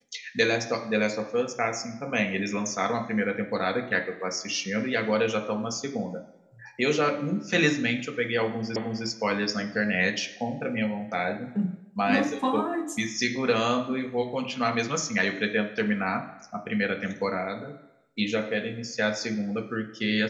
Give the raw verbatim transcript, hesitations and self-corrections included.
The Last of The Last of Us tá assim também. Eles lançaram a primeira temporada, que é a que eu tô assistindo, e agora já estão na segunda. Eu já, infelizmente, eu peguei alguns, alguns spoilers na internet contra a minha vontade, mas eu tô me segurando e vou continuar mesmo assim. Aí eu pretendo terminar a primeira temporada e já quero iniciar a segunda, porque